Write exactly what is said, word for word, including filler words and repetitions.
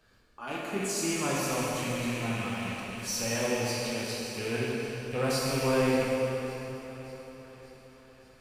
I could see myself changing my mind if Sail was just good the rest of the way.